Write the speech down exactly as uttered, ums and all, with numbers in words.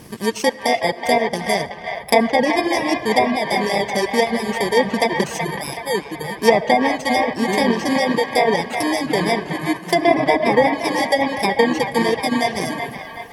육십 대 앱자를 등해 단체를 한명이 부담하다며 절규하는 소를 부담했습니다. 이 앱자는 지난 이천이십 년부터 약 삼 년 동안 초반에가 다른 한일반 가전식품을 판매해